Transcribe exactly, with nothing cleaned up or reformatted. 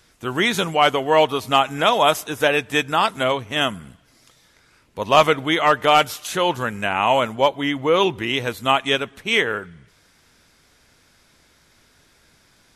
The reason why the world does not know us is that it did not know him. Beloved, we are God's children now, and what we will be has not yet appeared.